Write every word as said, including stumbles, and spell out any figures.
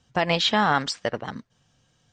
Va néixer a Amsterdam.